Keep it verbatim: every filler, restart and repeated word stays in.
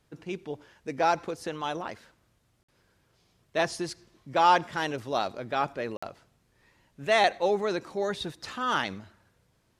the people that God puts in my life. That's this God kind of love, agape love. That over the course of time